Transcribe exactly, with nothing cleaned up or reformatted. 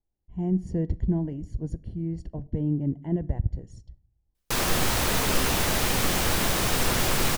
Hanserd Knollys was accused of being an Anabaptist.